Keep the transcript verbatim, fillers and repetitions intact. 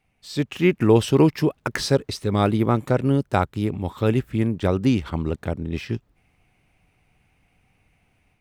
Straight لوسرو چھُ اَکثَر استعمال یِوان کرنہٕ تاکہِ مُخٲلِف یِن جلدٕی حملہٕ کرنہٕ نِش۔